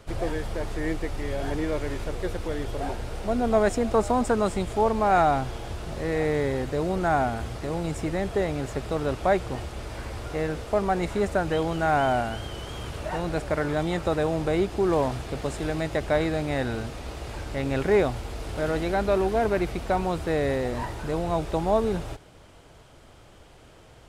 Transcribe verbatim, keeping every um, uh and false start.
De este accidente que han venido a revisar, ¿qué se puede informar? Bueno, el nueve once nos informa eh, de, una, de un incidente en el sector del Paico, el cual manifiestan de, una, de un descarrilamiento de un vehículo que posiblemente ha caído en el, en el río. Pero llegando al lugar verificamos de, de un automóvil